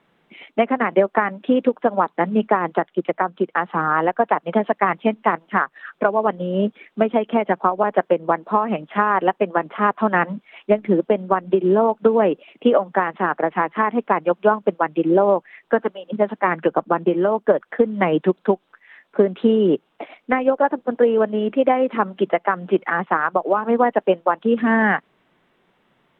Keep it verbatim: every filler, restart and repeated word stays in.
ในขณะเดียวกันที่ทุกจังหวัดนั้นมีการจัดกิจกรรมจิตอาสาและก็จัดนิทรรศการเช่นกันค่ะเพราะว่าวันนี้ไม่ใช่แค่เฉพาะว่าจะเป็นวันพ่อแห่งชาติและเป็นวันชาติเท่านั้นยังถือเป็นวันดินโลกด้วยที่องค์การสหประชาชาติให้การยกย่องเป็นวันดินโลกก็จะมีนิทรรศการเกี่ยวกับวันดินโลกเกิดขึ้นในทุกๆพื้นที่นายกรัฐมนตรีวันนี้ที่ได้ทำกิจกรรมจิตอาสาบอกว่าไม่ว่าจะเป็นวันที่ห้า